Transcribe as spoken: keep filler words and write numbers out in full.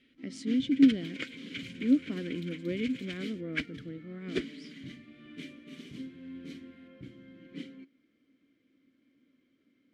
As soon as you do that, you will find that you have ridden around the world in twenty-four hours.